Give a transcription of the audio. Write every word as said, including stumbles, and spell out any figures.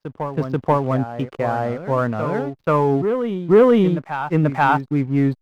support one, support one C K I or another. So, so really, really, in the past, in the past we've used